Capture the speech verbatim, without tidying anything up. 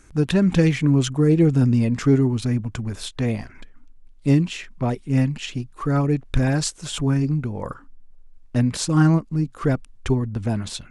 The temptation was greater than the intruder was able to withstand. Inch by inch he crowded past the swaying door and silently crept toward the venison.